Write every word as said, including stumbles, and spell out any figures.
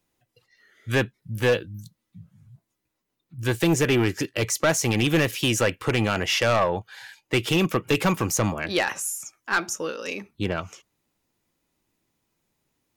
the the the things that he was expressing, and even if he's like putting on a show, they came from they come from somewhere. Yes, absolutely. You know.